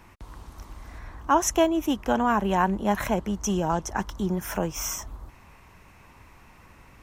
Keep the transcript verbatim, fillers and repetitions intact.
A os gen i ddigon o arian i archebu diod ac un ffrwyth?